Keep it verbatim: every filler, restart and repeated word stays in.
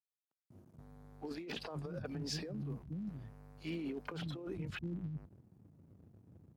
O dia estava amanhecendo e o pastor investiu